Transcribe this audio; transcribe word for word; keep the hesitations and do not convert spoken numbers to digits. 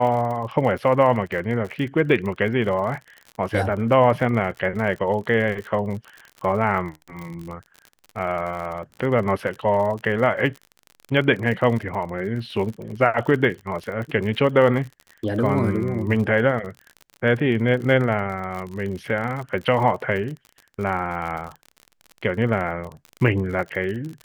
không phải so đo mà kiểu như là khi quyết định một cái gì đó ấy, họ sẽ Dạ. đắn đo xem là cái này có ok hay không, có làm à, tức là nó sẽ có cái lợi ích nhất định hay không thì họ mới xuống ra quyết định, họ sẽ kiểu như chốt đơn ấy. Dạ đúng Còn rồi, đúng rồi. mình thấy là thế thì nên nên là mình sẽ phải cho họ thấy là kiểu như là mình là cái